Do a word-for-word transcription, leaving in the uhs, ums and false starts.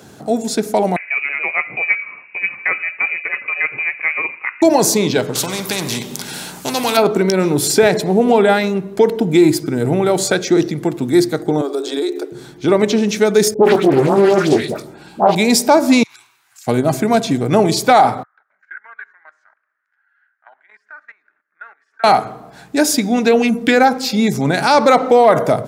Ou você fala uma... Como assim, Jefferson? Não entendi. Vamos dar uma olhada primeiro no sétimo. Vamos olhar em português primeiro. Vamos olhar o sete e oito em português, que é a coluna da direita. Geralmente a gente vê a da esquerda. Alguém está vindo. Falei na afirmativa. Não está. Afirmando a informação. Alguém está vindo. Não está. E a segunda é um imperativo, né? Abra a porta.